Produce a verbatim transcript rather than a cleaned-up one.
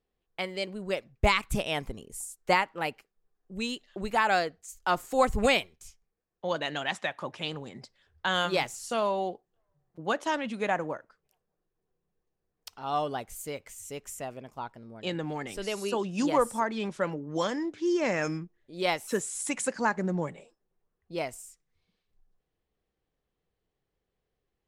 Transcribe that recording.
and then we went back to Anthony's. That like we we got a a fourth wind. Oh, that no, that's that cocaine wind. Um, yes. So, what time did you get out of work? Oh, like six, six, seven o'clock in the morning. In the morning. So then we. So you yes. were partying from one p.m. Yes. to six o'clock in the morning. Yes.